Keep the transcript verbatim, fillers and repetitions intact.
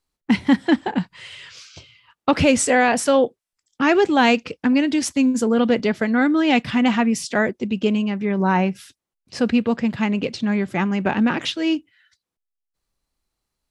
Okay, Sarah. So I would like, I'm going to do things a little bit different. Normally, I kind of have you start the beginning of your life so people can kind of get to know your family, but I'm actually